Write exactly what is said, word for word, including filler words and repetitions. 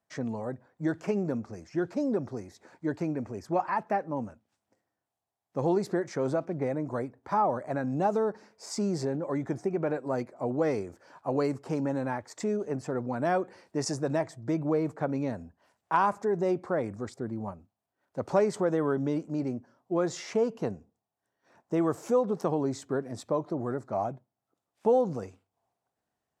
Lord, your kingdom, please, your kingdom, please, your kingdom, please. Well, at that moment, the Holy Spirit shows up again in great power. And another season, or you could think about it like a wave. A wave came in in Acts two and sort of went out. This is the next big wave coming in. After they prayed, verse thirty-one, the place where they were meeting was shaken. They were filled with the Holy Spirit and spoke the word of God boldly.